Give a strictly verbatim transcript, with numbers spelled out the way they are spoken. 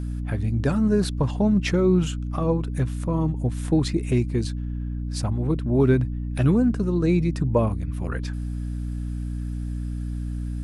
Having done this, Pahom chose out a farm of forty acres, some of it wooded, and went to the lady to bargain for it.